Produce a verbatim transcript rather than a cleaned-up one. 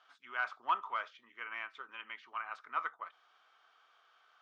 You ask one question, you get an answer, and then it makes you want to ask another question.